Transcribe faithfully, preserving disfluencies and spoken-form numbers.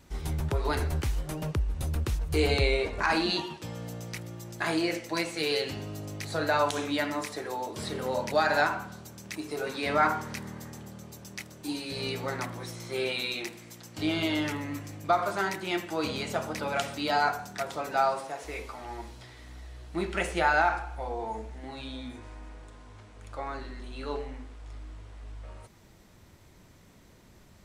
Pues bueno, eh, ahí, ahí después el soldado boliviano se lo, se lo guarda y se lo lleva. Y bueno, pues eh, tiene, va pasando el tiempo y esa fotografía al soldado se hace como muy preciada o muy, como le digo,